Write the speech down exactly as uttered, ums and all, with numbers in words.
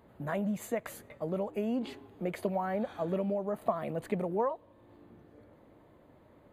ninety-six, a little age makes the wine a little more refined. Let's give it a whirl.